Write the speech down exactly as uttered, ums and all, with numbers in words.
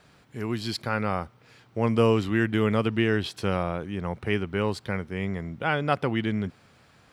It was just kind of one of those we were doing other beers to, uh, you know, pay the bills kind of thing. And uh, not that we didn't